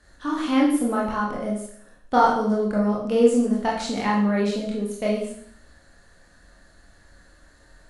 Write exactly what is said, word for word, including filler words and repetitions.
"How handsome my papa is," thought the little girl, gazing with affectionate admiration into his face.